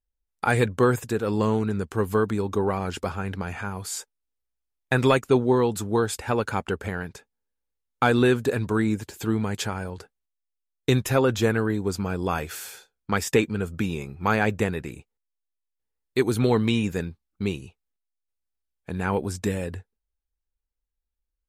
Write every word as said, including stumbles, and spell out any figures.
I had birthed it alone in the proverbial garage behind my house. And like the world's worst helicopter parent, I lived and breathed through my child. IntelliGenery was my life, my statement of being, my identity. It was more me than me. And now it was dead.